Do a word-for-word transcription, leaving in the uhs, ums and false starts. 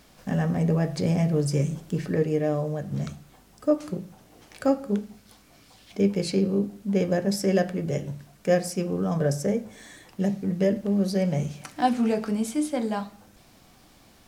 à la mãe do Adjien Rosier, qui fleurira au mois de mai. Coucou, coucou, dépêchez-vous, débarrassez la plus belle, car si vous l'embrassez, la plus belle vous vous aimer. Ah, vous la connaissez celle-là?